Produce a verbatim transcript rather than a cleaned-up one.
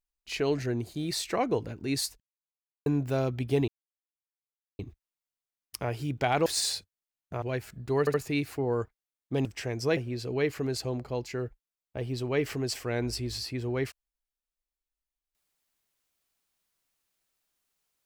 children, he struggled, at least in the beginning. Uh, he battles uh, wife Dorothy for many translate. He's away from his home culture. Uh, he's away from his friends. He's he's away from